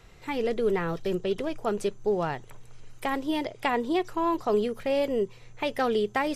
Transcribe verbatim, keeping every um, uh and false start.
ให้ฤดูหนาวเต็มไปด้วยความเจ็บปวดการเฮียการเฮี้ยข้องของยูเครนให้เกาหลีใต้